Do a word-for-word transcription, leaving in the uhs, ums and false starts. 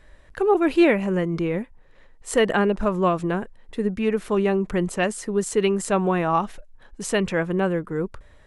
"Come over here, Helene dear," said Anna Pavlovna to the beautiful young princess who was sitting some way off, the center of another group.